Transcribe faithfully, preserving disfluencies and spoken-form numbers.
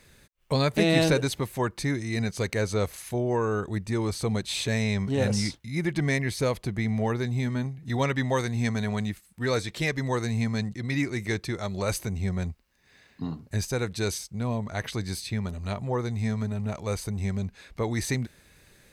Well, I think and, you've said this before too, Ian. It's like as a four, we deal with so much shame, yes. and you either demand yourself to be more than human. You want to be more than human, and when you realize you can't be more than human, you immediately go to I'm less than human, hmm. instead of just no, I'm actually just human. I'm not more than human. I'm not less than human. But we seem,